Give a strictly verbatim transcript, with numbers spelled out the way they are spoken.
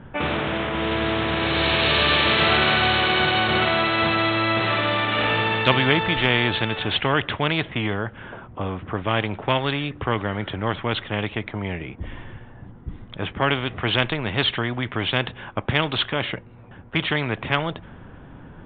W A P J is in its historic twentieth year of providing quality programming to Northwest Connecticut community. As part of it presenting the history, we present a panel discussion featuring the talent